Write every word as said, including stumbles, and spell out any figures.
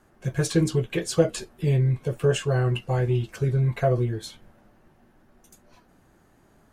The Pistons would get swept in the first round by the Cleveland Cavaliers.